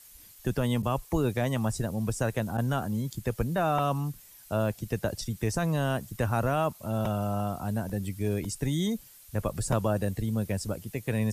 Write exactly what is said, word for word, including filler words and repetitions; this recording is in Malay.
Tuan-tuan yang bapa kan, yang masih nak membesarkan anak ni, kita pendam, uh, kita tak cerita sangat. Kita harap uh, anak dan juga isteri dapat bersabar dan terimakan, sebab kita kena